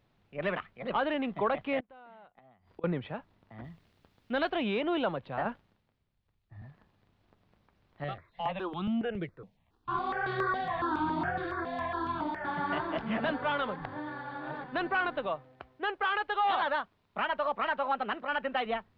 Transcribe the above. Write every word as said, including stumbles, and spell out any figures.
ಆದ್ರೆ ನಿಂಗೆ ಕೊಡಕ್ಕೆ ಅಂತ ಒಂದ್ ನಿಮಿಷ, ನನ್ನ ಹತ್ರ ಏನೂ ಇಲ್ಲ ಮಚ್ಚ. ಆದ್ರೆ ಒಂದನ್ ಬಿಟ್ಟು ನನ್ ಪ್ರಾಣ ಮಗ, ನನ್ ಪ್ರಾಣ ತಗೋ, ನನ್ ಪ್ರಾಣ ತಗೋ, ಪ್ರಾಣ ತಗೋ ಪ್ರಾಣ ತಗೋ ಅಂತ ನನ್ ಪ್ರಾಣ ತಿಂತ ಇದ್ಯಾ?